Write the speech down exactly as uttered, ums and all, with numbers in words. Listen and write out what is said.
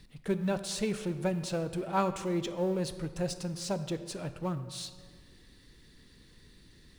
He could not safely venture to outrage all his Protestant subjects at once.